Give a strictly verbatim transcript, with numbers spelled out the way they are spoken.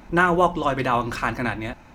หน้าวอกลอยไปดาวอังคารขนาดเนี้ย